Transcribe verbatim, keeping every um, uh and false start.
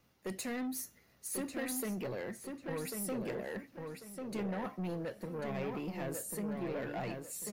The terms supersingular super or singular, singular or singular do not mean that the variety has singular ites.